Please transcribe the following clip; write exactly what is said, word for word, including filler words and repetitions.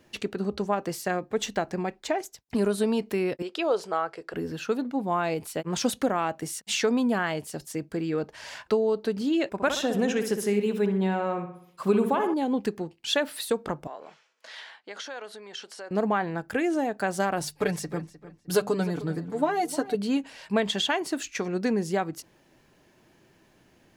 підготуватися, почитати матчасть і розуміти, які ознаки кризи, що відбувається, на що спиратися, що міняється в цей період, то тоді, по-перше, знижується цей рівень хвилювання, ну, типу, шеф, все пропало. Якщо я розумію, що це нормальна криза, яка зараз, в принципі, закономірно відбувається, тоді менше шансів, що в людини з'явиться